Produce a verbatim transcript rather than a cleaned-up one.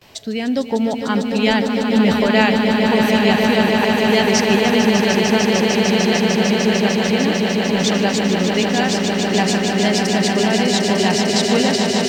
Estudiando cómo ampliar y mejorar la conciliación de actividades que ya desde las bibliotecas, las unidades extraescolares o las escuelas